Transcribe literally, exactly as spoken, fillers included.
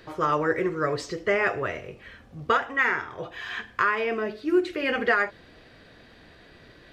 flour and roast it that way. But now, I am a huge fan of Doctor